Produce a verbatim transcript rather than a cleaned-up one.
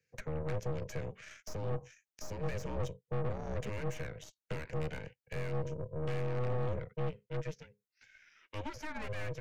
to resort to. So some vessels were timeshares back in the day, and they are interesting. Well, let's talk about that